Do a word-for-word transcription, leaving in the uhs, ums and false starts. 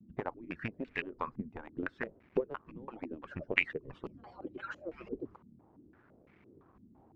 que era muy difícil tener conciencia de clase, Juana no olvidaba sus orígenes.